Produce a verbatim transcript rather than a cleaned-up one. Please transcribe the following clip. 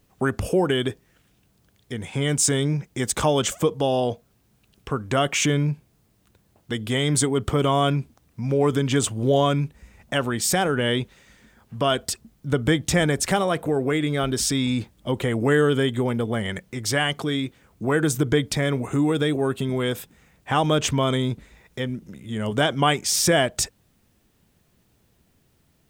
reported enhancing its college football production, the games it would put on, more than just one every Saturday. But the Big Ten, it's kind of like we're waiting on to see, okay, where are they going to land? Exactly, where does the Big Ten, who are they working with, how much money? And, you know, that might set